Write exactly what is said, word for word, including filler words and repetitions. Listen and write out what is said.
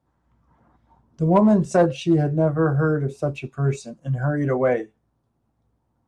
The woman said she had never heard of such a person, and hurried away.